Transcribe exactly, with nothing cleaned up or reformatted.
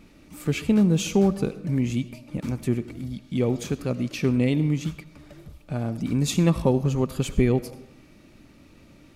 Verschillende soorten muziek. Je hebt natuurlijk Joodse traditionele muziek, uh, die in de synagoges wordt gespeeld.